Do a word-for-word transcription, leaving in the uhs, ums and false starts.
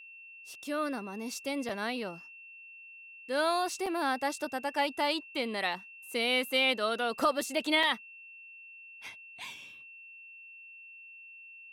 卑怯な真似してんじゃないよ。どうしても私と戦いたいってんなら正々堂々拳できな。